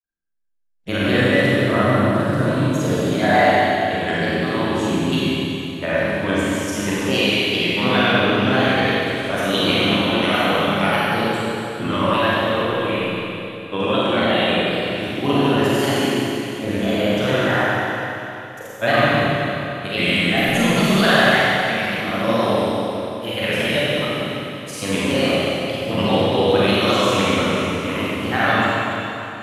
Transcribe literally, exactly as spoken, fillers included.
En vez de llevarme un tratamiento de viaje, espero que todo fluya. Pero pues siento que, que por una columna y que pues tú estás en Lima y no puedes llevar todo barato, no era todo, eh, todo material eh, duro, por decirse así. El, el hecho era, bueno, el- la infraestructura eh, no todo es excelente porque siento que es un poco peligroso siempre porque te pueden tirar